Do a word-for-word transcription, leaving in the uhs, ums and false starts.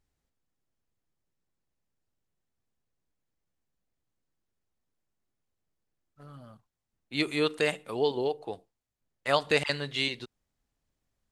Ah. E, o- e o ter... Ô, louco. É um terreno de...